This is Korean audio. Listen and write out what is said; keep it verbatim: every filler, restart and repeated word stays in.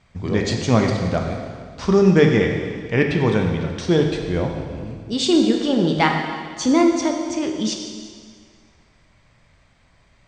네, 집중하겠습니다. 푸른 베개 엘피 버전입니다. 투 엘피고요. 이십육 위입니다. 지난 차트 이십